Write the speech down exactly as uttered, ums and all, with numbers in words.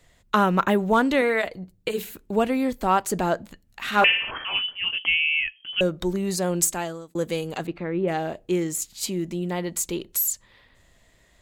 Um, I wonder if, what are your thoughts about how the blue zone style of living of Icaria is to the United States?